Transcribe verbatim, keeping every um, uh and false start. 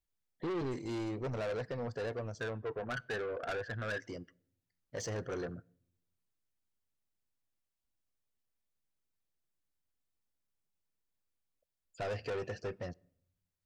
Sí, y bueno, la verdad es que me gustaría conocer un poco más, pero a veces no da el tiempo. Ese es el problema. Sabes que ahorita estoy pensando